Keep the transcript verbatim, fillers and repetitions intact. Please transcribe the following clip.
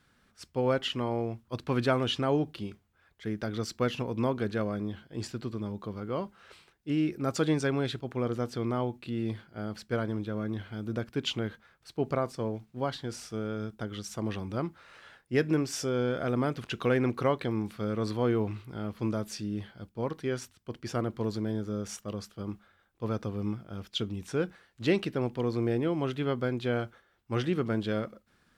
społeczną odpowiedzialność nauki, czyli także społeczną odnogę działań Instytutu Naukowego i na co dzień zajmuje się popularyzacją nauki, wspieraniem działań dydaktycznych, współpracą właśnie z, także z samorządem. Jednym z elementów, czy kolejnym krokiem w rozwoju Fundacji Port jest podpisane porozumienie ze Starostwem Powiatowym w Trzebnicy. Dzięki temu porozumieniu możliwe będzie, możliwy będzie